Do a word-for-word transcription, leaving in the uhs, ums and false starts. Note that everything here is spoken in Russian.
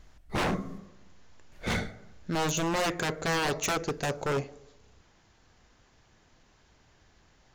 Нажимай какао че ты такой